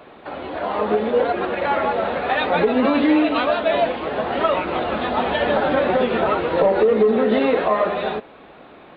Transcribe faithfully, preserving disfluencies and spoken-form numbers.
बिंदु जी, ओके बिंदु जी और